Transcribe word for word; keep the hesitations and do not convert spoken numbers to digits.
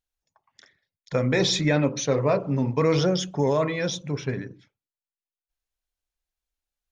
També s'hi han observat nombroses colònies d'ocells.